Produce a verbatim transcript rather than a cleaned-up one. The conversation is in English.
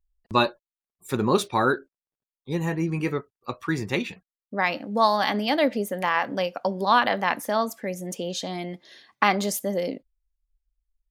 But for the most part, you didn't have to even give a, a presentation. Right. Well, and the other piece of that, like a lot of that sales presentation and just the